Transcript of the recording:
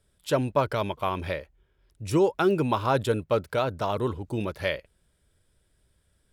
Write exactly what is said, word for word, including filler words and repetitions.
چمپا کا مقام ہے، جو انگ مہاجنپد کا دار الحکومت ہے۔